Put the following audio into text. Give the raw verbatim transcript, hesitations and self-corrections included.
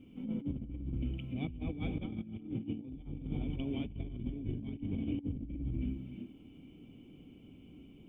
bàbá wa dá ọ̀la bàbá wa dá ló wà jọ.